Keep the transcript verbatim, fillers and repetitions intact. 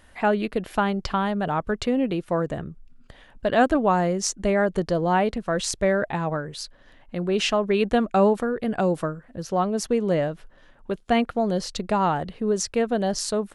how you could find time and opportunity for them. But otherwise, they are the delight of our spare hours, and we shall read them over and over as long as we live, with thankfulness to God, who has given us so